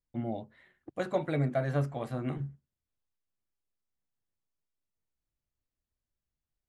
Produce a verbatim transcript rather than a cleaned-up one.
como pues complementar esas cosas, ¿no?